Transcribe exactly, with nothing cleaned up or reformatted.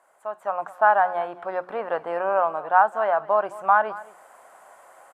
socijalnog staranja i poljoprivrede i ruralnog razvoja Boris Marić.